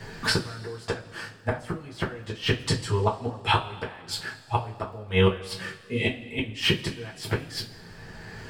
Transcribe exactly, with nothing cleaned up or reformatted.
on our doorstep. That's really started to shift into a lot more poly bags, poly bubble mailers, and, and shift into that space.